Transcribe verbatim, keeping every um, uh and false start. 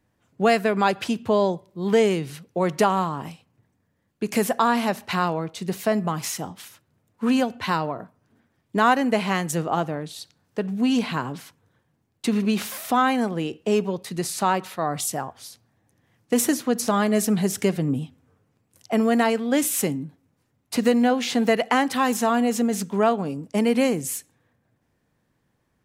whether my people live or die, because I have power to defend myself, real power, not in the hands of others, that we have to be finally able to decide for ourselves. This is what Zionism has given me. And when I listen to the notion that anti-Zionism is growing, and it is,